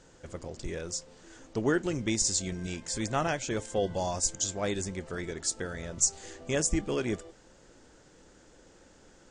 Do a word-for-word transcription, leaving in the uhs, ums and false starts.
difficulty is. The Weirdling Beast is unique, so he's not actually a full boss, which is why he doesn't give very good experience. He has the ability of